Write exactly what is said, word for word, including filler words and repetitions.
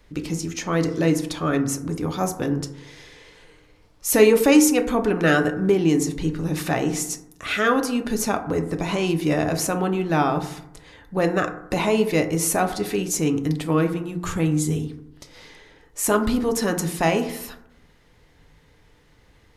because you've tried it loads of times with your husband. So you're facing a problem now that millions of people have faced. How do you put up with the behaviour of someone you love when that behaviour is self-defeating and driving you crazy? Some people turn to faith.